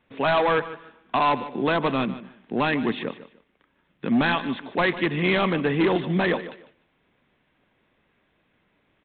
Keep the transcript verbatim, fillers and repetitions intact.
flower of Lebanon languisheth. The mountains quake at him, and the hills melt.